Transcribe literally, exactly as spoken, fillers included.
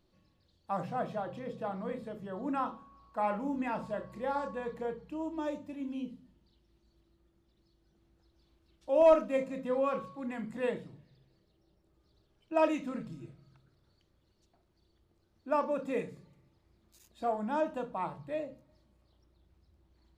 așa și aceștia noi să fie una, ca lumea să creadă că Tu m-ai trimis. Ori de câte ori spunem crezul, la liturghie, la botez sau în altă parte,